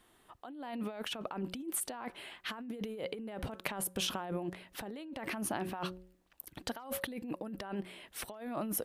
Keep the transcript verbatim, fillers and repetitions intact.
Online-Workshop am Dienstag haben wir dir in der Podcast-Beschreibung verlinkt. Da kannst du einfach draufklicken und dann freuen wir uns